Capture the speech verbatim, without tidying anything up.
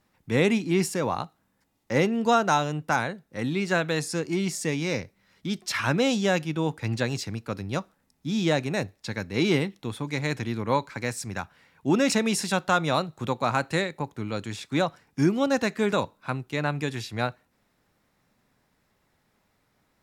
메리 일 세와 앤과 낳은 딸 엘리자베스 일 세의 이 자매 이야기도 굉장히 재밌거든요. 이 이야기는 제가 내일 또 소개해 드리도록 하겠습니다. 오늘 재미있으셨다면 구독과 하트 꼭 눌러주시고요. 응원의 댓글도 함께 남겨주시면